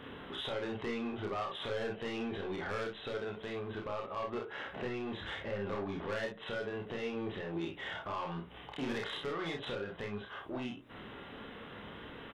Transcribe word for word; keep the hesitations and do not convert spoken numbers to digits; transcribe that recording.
certain things about certain things, and we heard certain things about other things, and though we read certain things and we um, even experienced certain things, we